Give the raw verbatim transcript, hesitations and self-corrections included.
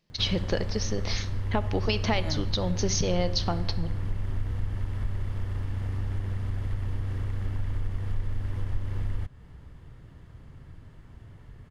觉得就是他不会太注重这些传统。